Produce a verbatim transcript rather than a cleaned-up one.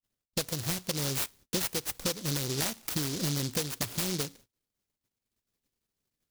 what can happen is this gets put in a left key and then things behind it